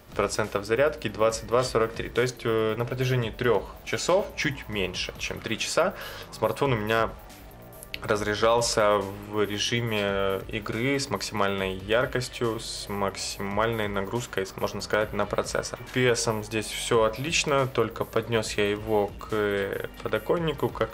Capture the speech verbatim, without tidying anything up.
процентов зарядки двадцать два сорок три. То есть на протяжении трех часов, чуть меньше, чем три часа, смартфон у меня разряжался в режиме игры с максимальной яркостью, с максимальной нагрузкой, можно сказать, на процессор. пи эс здесь все отлично, только поднес я его к подоконнику, как